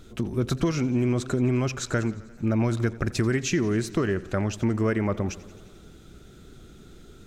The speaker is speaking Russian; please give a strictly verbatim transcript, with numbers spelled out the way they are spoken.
Это тоже немножко, немножко, скажем, на мой взгляд, противоречивая история, потому что мы говорим о том, что